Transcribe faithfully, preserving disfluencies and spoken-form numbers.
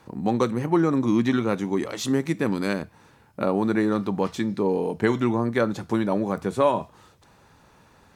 뭔가 좀 해보려는 그 의지를 가지고 열심히 했기 때문에 오늘의 이런 또 멋진 또 배우들과 함께하는 작품이 나온 것 같아서